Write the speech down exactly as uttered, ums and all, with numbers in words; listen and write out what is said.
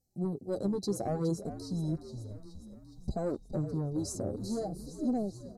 your, your image is always a key part of your research. Yes, you know,